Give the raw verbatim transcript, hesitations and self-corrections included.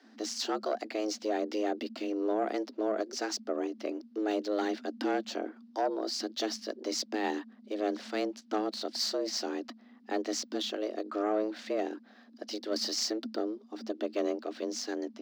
The struggle against the idea became more and more exasperating, made life a torture, almost suggested despair, even faint thoughts of suicide, and especially a growing fear that it was a symptom of the beginning of insanity.